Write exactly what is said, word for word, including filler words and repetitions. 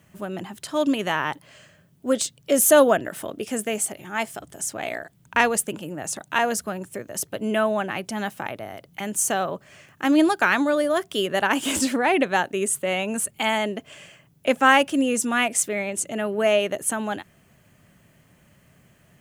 Women have told me that, which is so wonderful because they said, you know, I felt this way, or I was thinking this, or I was going through this, but no one identified it. And so, I mean, look, I'm really lucky that I get to write about these things. And if I can use my experience in a way that someone